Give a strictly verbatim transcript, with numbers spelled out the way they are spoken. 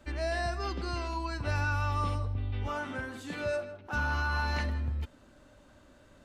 Never go without one measure.